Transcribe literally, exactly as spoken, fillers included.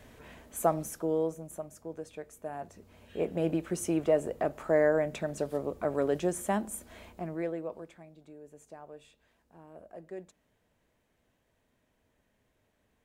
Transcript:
some schools and some school districts that it may be perceived as a prayer in terms of a religious sense, and really what we're trying to do is establish uh, a good